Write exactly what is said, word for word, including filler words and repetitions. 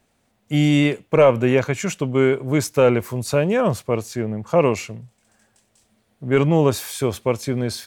И правда, я хочу, чтобы вы стали функционером спортивным, хорошим. Вернулось все в спортивные сферы.